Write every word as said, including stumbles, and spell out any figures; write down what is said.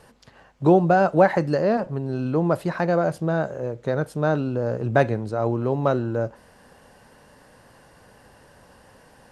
جم بقى واحد لقاه من اللي هم في حاجه بقى اسمها كانت اسمها ال- الباجنز، او اللي هم